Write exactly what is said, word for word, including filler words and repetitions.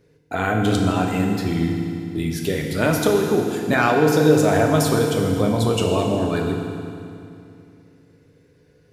I'm just not into these games. And that's totally cool. Now, I will say this. I have my Switch. I've been playing my Switch a lot more lately.